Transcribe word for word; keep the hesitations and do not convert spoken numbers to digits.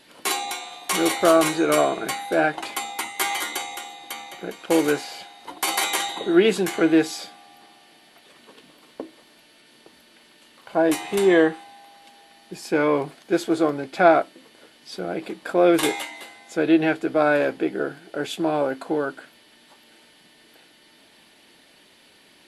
No problems at all. In fact, if I pull this, the reason for this pipe here is so this was on the top, so I could close it, so I didn't have to buy a bigger or smaller cork.